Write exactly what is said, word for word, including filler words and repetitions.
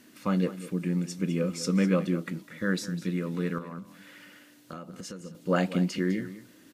find it before doing this video, so maybe I'll do a comparison video later on. Uh, but this has a black interior.